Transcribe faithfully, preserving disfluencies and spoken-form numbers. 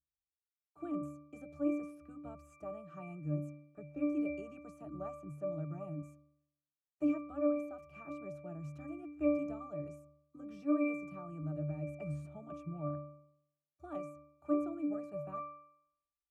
Quince is a place to scoop up stunning high-end goods for fifty to eighty percent less than similar brands. They have buttery soft cashmere sweaters starting at fifty dollars, luxurious Italian leather bags, and so much more. Plus, Quince only works with factories